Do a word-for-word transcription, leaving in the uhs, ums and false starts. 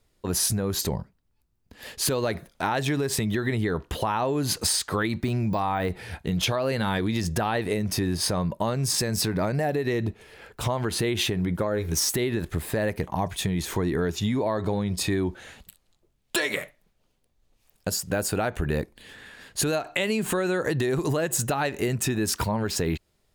of a snowstorm. So like, as you're listening, you're going to hear plows scraping by, and Charlie and I, we just dive into some uncensored, unedited conversation regarding the state of the prophetic and opportunities for the earth. You are going to dig it. That's, that's what I predict. So without any further ado, let's dive into this conversation.